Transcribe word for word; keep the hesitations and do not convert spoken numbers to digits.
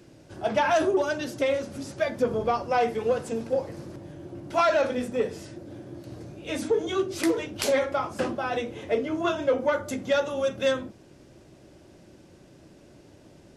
A guy who understands perspective about life and what's important. Part of it is this. It's when you truly care about somebody and you're willing to work together with them